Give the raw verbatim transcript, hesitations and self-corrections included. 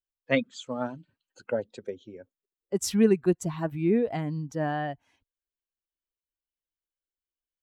Thanks, Ryan. It's great to be here. It's really good to have you, and uh,